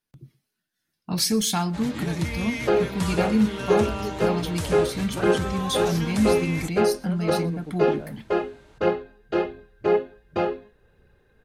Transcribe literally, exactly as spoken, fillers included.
El seu saldo creditor recollirà l'import de les liquidacions positives pendents d'ingrés en la hisenda pública.